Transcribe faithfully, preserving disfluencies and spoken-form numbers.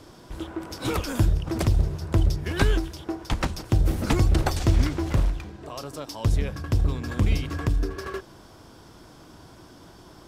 打得再好些，更努力一点。